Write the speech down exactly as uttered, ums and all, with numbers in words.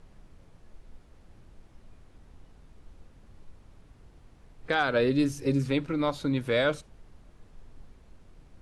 Cara, eles, eles vêm pro nosso universo.